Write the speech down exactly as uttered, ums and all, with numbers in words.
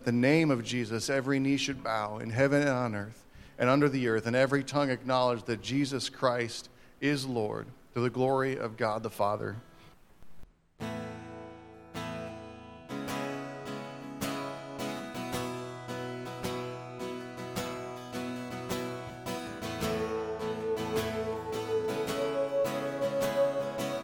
the name of Jesus, every knee should bow in heaven and on earth and under the earth, and every tongue acknowledge that Jesus Christ is Lord, to the glory of God the Father.